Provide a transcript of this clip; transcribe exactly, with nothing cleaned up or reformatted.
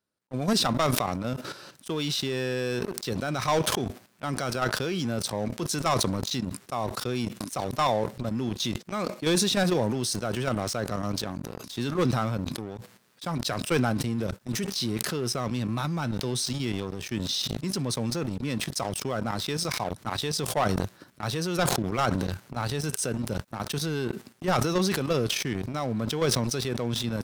我们会想办法呢，做一些简单的 how to， 让大家可以呢从不知道怎么进到可以找到门路进。那尤其是现在是网络时代，就像拉塞刚刚讲的，其实论坛很多。像讲最难听的，你去捷克上面满满的都是页游的讯息，你怎么从这里面去找出来哪些是好，哪些是坏的，哪些是在唬烂的，哪些是真的，那就是呀，这都是一个乐趣。那我们就会从这些东西呢